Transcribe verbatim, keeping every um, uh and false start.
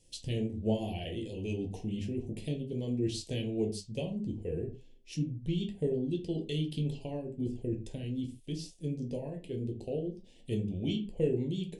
understand why a little creature who can't even understand what's done to her should beat her little aching heart with her tiny fist in the dark and the cold and weep her meek